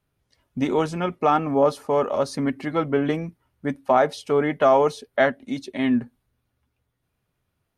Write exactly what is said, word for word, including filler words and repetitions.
The original plan was for a symmetrical building with five-storey towers at each end.